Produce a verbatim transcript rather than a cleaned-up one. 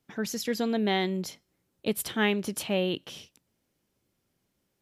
her sister's on the mend. It's time to take